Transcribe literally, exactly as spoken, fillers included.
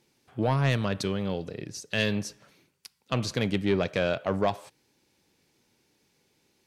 why am I doing all these? And I'm just going to give you like a, a rough